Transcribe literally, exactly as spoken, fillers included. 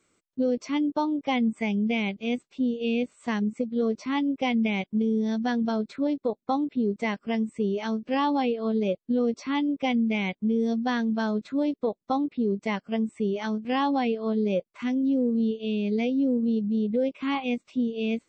โลชั่นป้องกันแสงแดด เอส พี เอฟ สามสิบ โลชั่นกันแดดเนื้อบางเบาช่วยปกป้องผิวจากรังสีอัลตราไวโอเลตโลชั่นกันแดดเนื้อบางเบาช่วยปกป้องผิวจากรังสีอัลตราไวโอเลตทั้ง ยู วี เอ และ ยู วี บี ด้วยค่า เอส พี เอฟ